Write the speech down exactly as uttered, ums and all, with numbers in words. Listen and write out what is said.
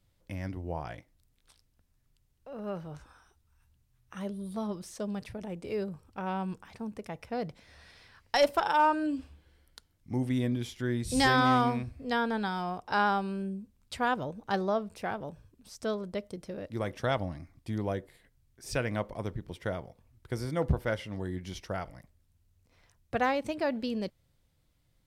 And why? Ugh. I love so much what I do. Um, I don't think I could. If um, movie industry, singing. No, no, no, no. Um, travel. I love travel. Still addicted to it. You like traveling? Do you like setting up other people's travel? Because there's no profession where you're just traveling. But I think I would be in the